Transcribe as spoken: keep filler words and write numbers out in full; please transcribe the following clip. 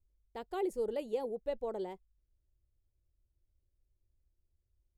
தக்காளி சோறுல ஏன் உப்பே போடல?